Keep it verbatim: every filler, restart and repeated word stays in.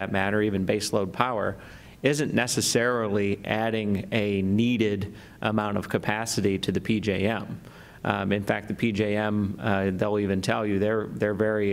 that matter, even baseload power, isn't necessarily adding a needed amount of capacity to the P J M. Um, in fact, the P J M, uh, they'll even tell you they're they're very